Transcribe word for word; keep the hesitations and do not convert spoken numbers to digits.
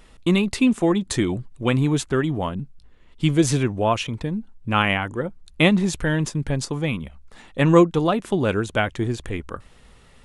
In eighteen forty-two, when he was thirty-one, he visited Washington, Niagara, and his parents in Pennsylvania, and wrote delightful letters back to his paper.